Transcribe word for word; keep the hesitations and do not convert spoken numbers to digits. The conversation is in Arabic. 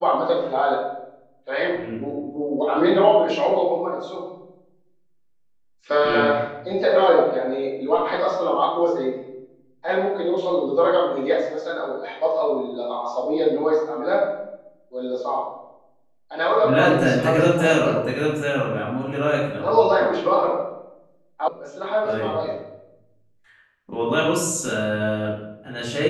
عامه في العالم، فاهم؟ مم. و- و- وعاملين رعب لشعوبهم هم نفسهم. مم. فانت ايه رايك؟ يعني الواحد اصلا لو معاه قوه زي دي، هل ممكن يوصل لدرجه من اليأس مثلا او الاحباط او العصبيه ان هو يستعملها، ولا صعب؟ انا هقول لك لا رايي، انت بس انت حابب كده اسمع رايك بتهرب، انت الاول. كده بتهرب يا عم، قول لي رايك لا الاول. والله مش بهرب، بس انا حابب اسمع طيب. رايك. والله بص، آه، انا شايف